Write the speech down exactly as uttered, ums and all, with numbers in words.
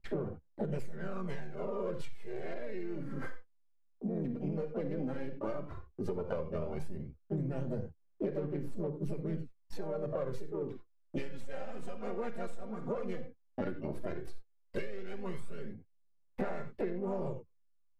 Соленые очки. Напоминай, пап, замотал головой с ним. Не надо, я только смог забыть всего на пару секунд. Нельзя забывать о самогоне, рыкнул старец. Ты или мой сын? Как ты мог?